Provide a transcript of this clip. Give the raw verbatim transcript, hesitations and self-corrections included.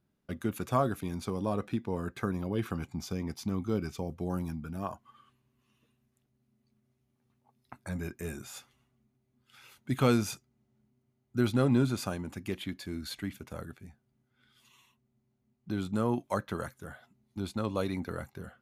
like good photography. And so a lot of people are turning away from it and saying it's no good. It's all boring and banal. And it is. Because there's no news assignment to get you to street photography. There's no art director. There's no lighting director.